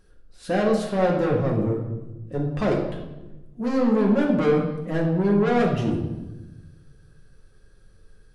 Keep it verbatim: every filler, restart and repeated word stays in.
satisfied their hunger, and piped, "We'll remember and reward you."